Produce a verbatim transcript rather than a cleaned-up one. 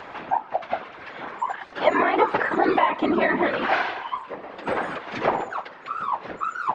It might have come back in here, honey.